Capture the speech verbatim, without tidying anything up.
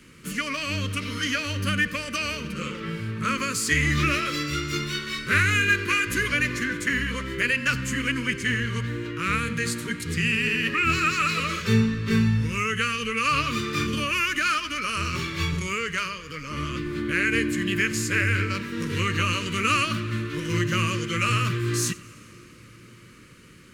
Violente, brillante, indépendante, invincible. Elle est peinture, elle est culture, elle est nature et nourriture, indestructible. Regarde-la, regarde-la, regarde-la, elle est universelle. Regarde-la, regarde-la. Si